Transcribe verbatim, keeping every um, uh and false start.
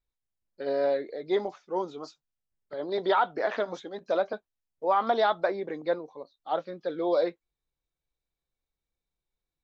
جيم اوف ثرونز مثلا، فاهمني؟ بيعبي اخر موسمين ثلاثه هو عمال يعبي اي برنجان وخلاص، عارف انت اللي هو ايه.